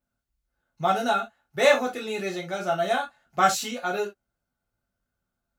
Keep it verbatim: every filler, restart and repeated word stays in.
मानोना बे हटेलनि रेजेंगा जानाया बासि आरो